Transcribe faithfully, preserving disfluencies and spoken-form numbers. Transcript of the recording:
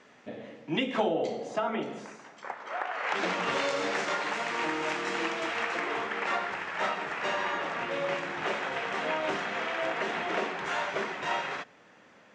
Nicole Samitz.